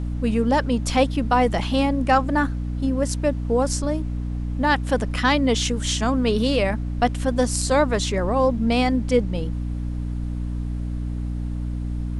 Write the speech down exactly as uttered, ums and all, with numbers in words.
"Will you let me take you by the hand, Governor?" he whispered hoarsely. "Not for the kindness you've shown me here, but for the service your old man did me."